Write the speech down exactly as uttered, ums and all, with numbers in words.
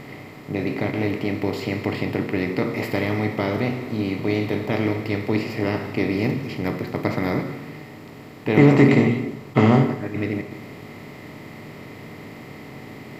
dedicarle el tiempo cien por ciento al proyecto, estaría muy padre y voy a intentarlo un tiempo y si se da, qué bien, y si no, pues no pasa nada. Pero fíjate que... Ajá. Dime, dime.